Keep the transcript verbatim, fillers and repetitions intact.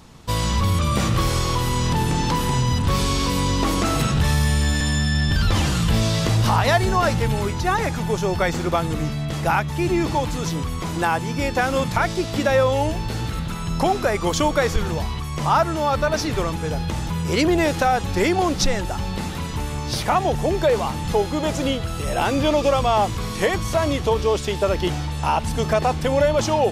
流行りのアイテムをいち早くご紹介する番組楽器流行通信ナビゲーターのタキッキだよ。今回ご紹介するのはパールの新しいドラムペダルエリミネーターデイモンチェーンだ。しかも今回は特別にデランジョのドラマーテツさんに登場していただき熱く語ってもらいましょう。